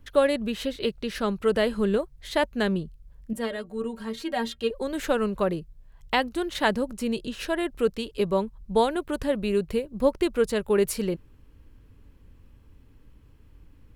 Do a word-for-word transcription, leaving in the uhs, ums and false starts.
ছত্তিশগড়ের বিশেষ একটি সম্প্রদায় হল সতনামি, যারা গুরু ঘাসীদাসকে অনুসরণ করে, একজন সাধক যিনি ঈশ্বরের প্রতি এবং বর্ণপ্রথার বিরুদ্ধে ভক্তি প্রচার করেছিলেন।